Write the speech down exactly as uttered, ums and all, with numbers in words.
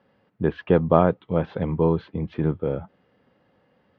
The scabbard was embossed in silver.